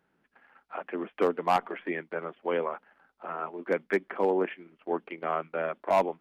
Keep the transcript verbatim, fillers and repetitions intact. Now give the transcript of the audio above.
uh, to restore democracy in Venezuela. Uh, we've got big coalitions working on the problem.